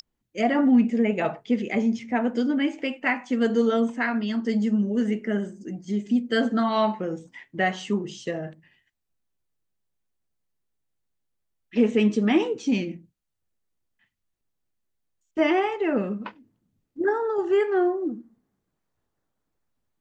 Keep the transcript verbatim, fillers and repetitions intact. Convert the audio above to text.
Era muito legal, porque a gente ficava tudo na expectativa do lançamento de músicas, de fitas novas da Xuxa. Recentemente? Sério? Não, não vi, não.